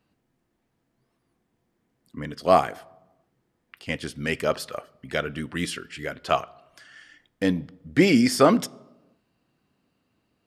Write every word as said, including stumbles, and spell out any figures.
I mean, it's live. Can't just make up stuff. You got to do research. You got to talk. And B, some